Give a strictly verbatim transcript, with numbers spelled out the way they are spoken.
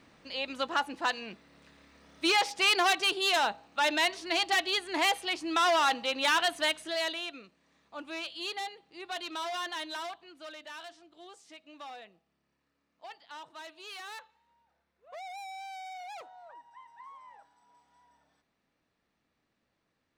ebenso passend fanden. Wir stehen heute hier, weil Menschen hinter diesen hässlichen Mauern den Jahreswechsel erleben und wir ihnen über die Mauern einen lauten, solidarischen Gruß schicken wollen. Und auch weil wir